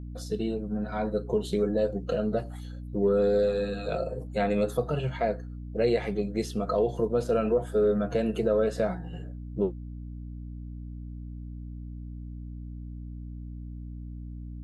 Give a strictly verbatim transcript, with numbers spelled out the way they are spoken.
السرير من عندك الكرسي واللاب والكلام ده. ويعني ما تفكرش في حاجة، ريح جسمك أو اخرج مثلا، روح في مكان كده واسع.